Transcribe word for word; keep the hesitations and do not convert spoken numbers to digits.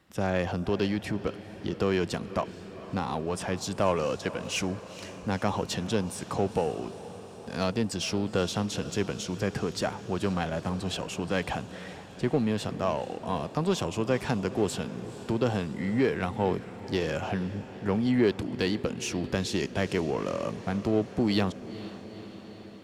在很多的 YouTuber 也都有讲到，那我才知道了这本书。那刚好前阵子 Kobo 呃电子书的商城这本书在特价，我就买来当做小说在看。结果没有想到，呃，当做小说在看的过程，读得很愉悦，然后也很容易阅读的一本书，但是也带给我了蛮多不一样